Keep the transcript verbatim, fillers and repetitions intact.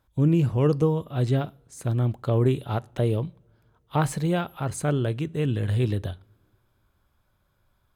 ᱩᱱᱤ ᱦᱚᱲ ᱫᱚ ᱟᱡᱟᱜ ᱥᱟᱱᱟᱢ ᱠᱟᱹᱣᱰᱤ ᱟᱫ ᱛᱟᱭᱚᱢ ᱟᱸᱥ ᱨᱮᱭᱟᱜ ᱟᱨᱥᱟᱞ ᱞᱟᱹᱜᱤᱫ ᱮ ᱞᱟᱹᱲᱦᱟᱹᱭ ᱞᱮᱫᱟ ᱾